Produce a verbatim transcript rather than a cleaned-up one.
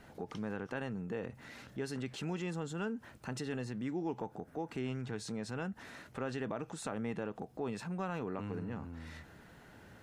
금메달을 따냈는데 이어서 이제 김우진 선수는 단체전에서 미국을 꺾었고 개인 결승에서는 브라질의 마르쿠스 알메이다를 꺾고 이제 삼 관왕에 올랐거든요. 음.